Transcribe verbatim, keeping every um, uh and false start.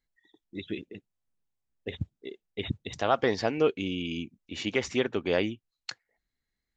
Es- es- es- Estaba pensando y, y sí que es cierto que hay